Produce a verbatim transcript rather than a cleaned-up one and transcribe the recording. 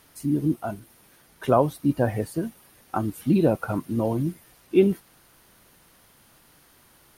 an Klaus-Dieter Hesse am Fliederkamp neun in